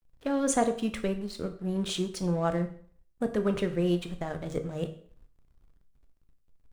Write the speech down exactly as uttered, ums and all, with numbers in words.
Gallows had a few twigs or green shoots and water, let the winter rage without as it might.